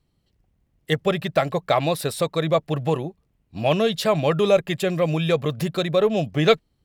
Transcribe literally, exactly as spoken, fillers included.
ଏପରିକି ତାଙ୍କ କାମ ଶେଷ କରିବା ପୂର୍ବରୁ ମନଇଚ୍ଛା ମଡ୍ୟୁଲାର କିଚେନ୍‌ର ମୂଲ୍ୟ ବୃଦ୍ଧି କରିବାରୁ ମୁଁ ବିରକ୍ତ